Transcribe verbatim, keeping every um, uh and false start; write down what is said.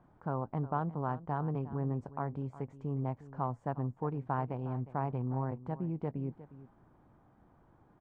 Ko and Bonvalot dominate women's R D sixteen. Next call seven forty-five a m Friday. More at w w w